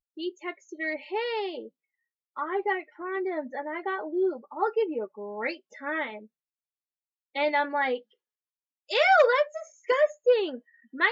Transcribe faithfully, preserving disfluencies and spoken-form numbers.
He texted her, "Hey, I got condoms and I got lube. I'll give you a great time." And I'm like, ew, that's disgusting. My